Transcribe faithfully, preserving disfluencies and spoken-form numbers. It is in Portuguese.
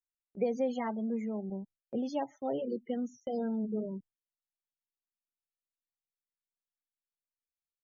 desejada no jogo. Ele já foi ali pensando.